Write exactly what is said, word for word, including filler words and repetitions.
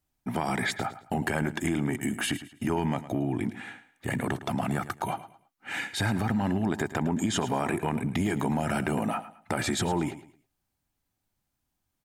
Vaarista on käynyt ilmi yksi, joo mä kuulin, jäin odottamaan jatkoa. Sähän varmaan luulet, että mun isovaari on Diego Maradona, tai siis oli.